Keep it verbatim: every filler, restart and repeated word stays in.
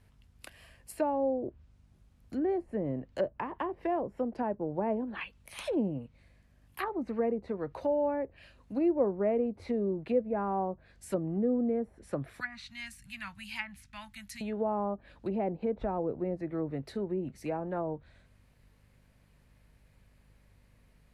So, listen, uh, I, I felt some type of way. I'm like, dang, I was ready to record. We were ready to give y'all some newness, some freshness. You know, we hadn't spoken to you all. We hadn't hit y'all with Wednesday Groove in two weeks. Y'all know